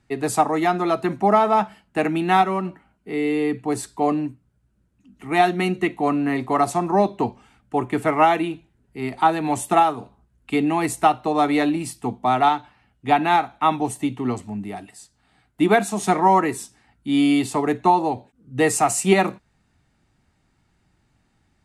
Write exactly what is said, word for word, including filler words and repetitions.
eh, desarrollando la temporada. Terminaron eh, pues con realmente con el corazón roto, porque Ferrari eh, ha demostrado que no está todavía listo para ganar ambos títulos mundiales. Diversos errores y sobre todo desaciertos